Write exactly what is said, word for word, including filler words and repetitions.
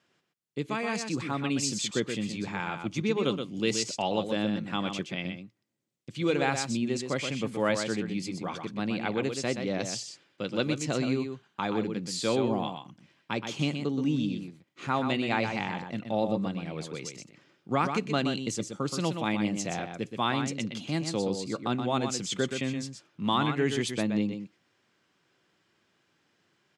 If, if I asked you how many subscriptions you have, would you be able to list all of them and how much you're paying? If you would have asked me this question before I started using Rocket Money, I would have said yes. But let me tell you, I would have been so wrong. I can't believe how many I had and all the money I was wasting. Rocket Money is a personal finance app that finds and cancels your unwanted subscriptions, monitors your spending,